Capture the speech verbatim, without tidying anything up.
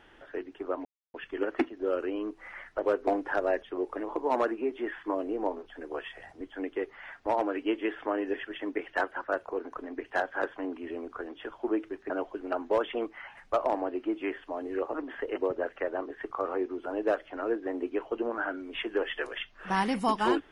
خیلی که و مشکلاتی که داریم و باید به اون توجه بکنیم. خب آمادگی جسمانی ما میتونه باشه، میتونه که ما آمادگی جسمانی داشته باشیم، بهتر تفکر میکنیم، بهتر تصمیم گیری میکنیم. چه خوبه که بتونیم خودمون باشیم و آمادگی جسمانی رو حالا مثل عبادت کردن، مثل کارهای روزانه در کنار زندگی خودمون همیشه داشته باشیم. بله واقعا